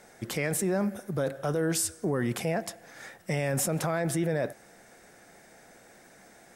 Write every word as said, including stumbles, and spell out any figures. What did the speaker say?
You can see them, but others where you can't. And sometimes even at